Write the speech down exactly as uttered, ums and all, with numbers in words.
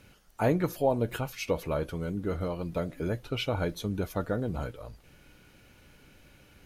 Eingefrorene Kraftstoffleitungen gehören dank elektrischer Heizung der Vergangenheit an.